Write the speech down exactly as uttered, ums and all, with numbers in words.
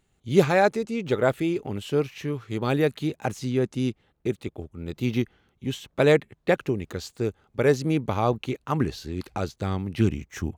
یہِ حیاتیٲتی جغرافیائی عُنصر چھُ ہمالیہ کہِ ارضیٲتی ارتقاءُک نتیجہِ یُس پلیٹ ٹیکٹونِکس تہٕ براعظمی بہاو کہِ عملہِ سۭتۍ از تام جٲری چھُ۔